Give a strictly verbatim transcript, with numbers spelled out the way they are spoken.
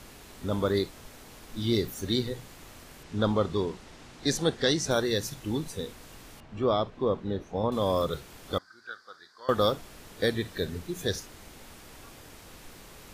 Number ایک، یہ free ہے۔ نمبر دو، اس میں کئی سارے ایسے ٹولز ہیں جو آپ کو اپنے فون اور کمپیوٹر پر ریکارڈ اور ایڈٹ کرنے کی فیسلٹی